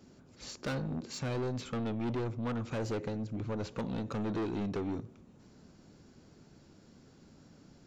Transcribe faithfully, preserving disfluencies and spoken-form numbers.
Stunned silence from the media for more than five seconds before the spokesman concluded the interview.